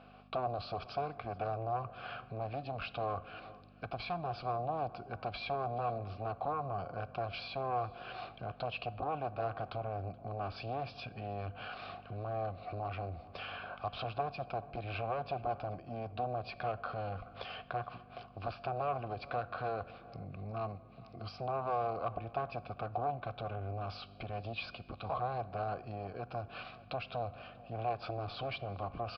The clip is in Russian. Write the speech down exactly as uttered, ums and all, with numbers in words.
тонуса в церкви, да, но мы видим, что это все нас волнует, это все нам знакомо, это все точки боли, да, которые у нас есть, и мы можем обсуждать это, переживать об этом и думать, как, как восстанавливать, как нам снова обретать этот огонь, который у нас периодически потухает, да, и это то, что является насущным вопросом.